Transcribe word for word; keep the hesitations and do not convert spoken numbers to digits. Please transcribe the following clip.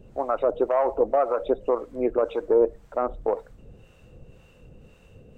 spun așa ceva, autobază acestor mijloace de transport.